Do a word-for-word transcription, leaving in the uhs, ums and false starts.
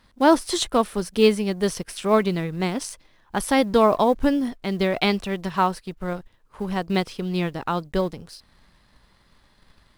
Whilst Chichikov was gazing at this extraordinary mess, a side door opened, and there entered the housekeeper who had met him near the outbuildings.